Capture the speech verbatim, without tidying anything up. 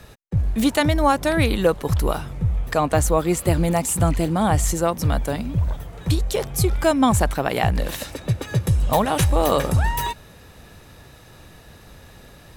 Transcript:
Vitamin Water est là pour toi. Quand ta soirée se termine accidentellement à six heures du matin, puis que tu commences à travailler à neuf. On lâche pas.